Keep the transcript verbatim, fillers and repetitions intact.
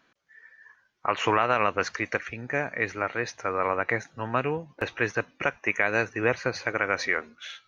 El solar de la descrita finca és la resta de la d'aquest número després de practicades diverses segregacions.